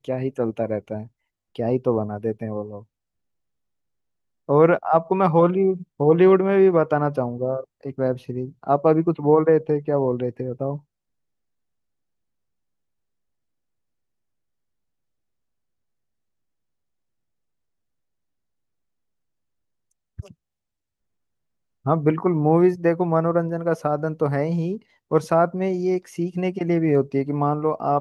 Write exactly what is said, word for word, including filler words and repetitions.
क्या ही चलता रहता है। क्या ही तो बना देते हैं वो लोग। और आपको मैं हॉली हॉलीवुड में भी बताना चाहूंगा एक वेब सीरीज। आप अभी कुछ बोल रहे थे, क्या बोल रहे थे बताओ। हाँ बिल्कुल, मूवीज देखो मनोरंजन का साधन तो है ही, और साथ में ये एक सीखने के लिए भी होती है कि मान लो